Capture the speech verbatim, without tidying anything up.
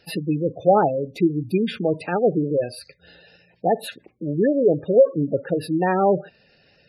to be required to reduce mortality risk. That's really important because now